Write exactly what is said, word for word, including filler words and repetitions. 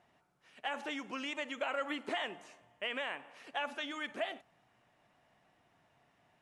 After you believe it, you gotta repent. Amen. After you repent,